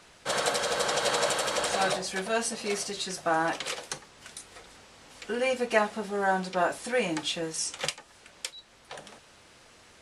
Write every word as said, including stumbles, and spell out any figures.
So I'll just reverse a few stitches back, leave a gap of around about three inches,